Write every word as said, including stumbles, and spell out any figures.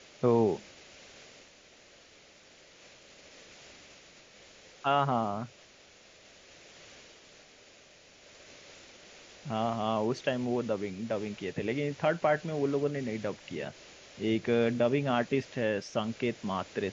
तो हाँ हाँ हाँ हाँ, उस टाइम वो डबिंग डबिंग किए थे, लेकिन थर्ड पार्ट में वो लोगों ने नहीं डब किया। एक डबिंग आर्टिस्ट है संकेत मात्रे,